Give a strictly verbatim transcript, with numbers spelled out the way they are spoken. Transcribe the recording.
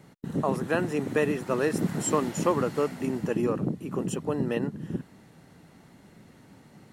Els grans imperis de l'est són sobretot d'interior i, conseqüentment,